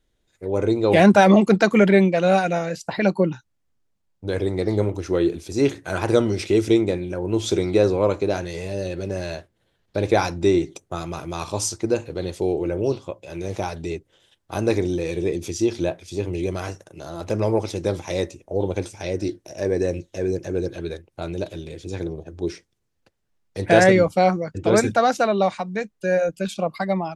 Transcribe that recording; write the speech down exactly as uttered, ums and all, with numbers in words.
هو الرنجة يعني ممكن. انت ممكن تاكل الرنجة؟ لا لا، استحيل اكلها. ده الرنجة رنجة ممكن شوية. الفسيخ أنا حتى كمان مش كيف رنجة، يعني لو نص رنجة صغيرة كده يعني إيه، يبقى أنا يبقى أنا كده عديت مع مع مع خص كده، يبقى أنا فوق وليمون خ... يعني أنا كده عديت. عندك ال- ال- الفسيخ، لا الفسيخ مش جاي معاه. أنا أعتبر عمري ما أكلت فدان في حياتي، عمري ما أكلت في حياتي أبدا أبدا أبدا أبدا. يعني لا الفسيخ اللي ما بحبوش. أنت ايوه مثلا، فاهمك. أنت طب مثلا. انت مثلا لو حبيت تشرب حاجة مع